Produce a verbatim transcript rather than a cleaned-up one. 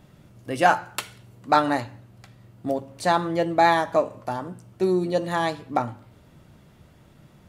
Được chưa? Bằng này. một trăm nhân ba cộng tám mươi tư nhân hai bằng